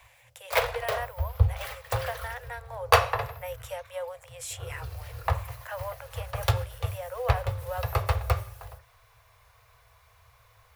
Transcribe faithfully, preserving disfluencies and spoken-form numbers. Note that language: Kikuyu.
Kĩhumbĩra narwo na ĩgĩtukana na ng'ondu na ĩkĩambia gũthiĩ ciĩ hamwe. Kagondu kene mbũri ĩrĩa rũũa rũu rwa